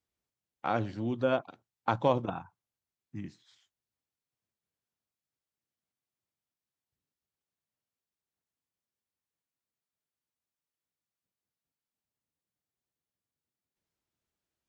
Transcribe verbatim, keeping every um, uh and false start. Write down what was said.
Ajuda a acordar. Isso.